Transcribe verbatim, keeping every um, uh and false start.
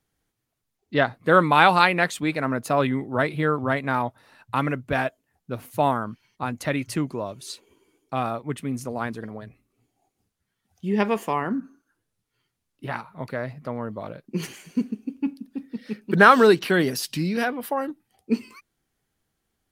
Yeah, they're a mile high next week, and I'm going to tell you right here, right now, I'm going to bet the farm on Teddy Two Gloves, uh, which means the Lions are going to win. You have a farm? Yeah, okay. Don't worry about it. But now I'm really curious. Do you have a farm?